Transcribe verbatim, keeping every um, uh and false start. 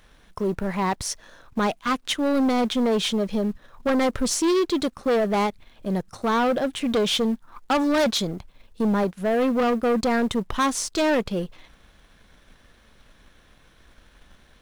perhaps, my actual imagination of him when I proceeded to declare that, in a cloud of tradition, of legend, he might very well go down to posterity